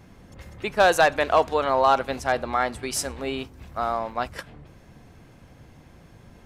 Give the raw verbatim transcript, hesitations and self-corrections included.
because I've been uploading a lot of Inside the Mines recently. Um, like,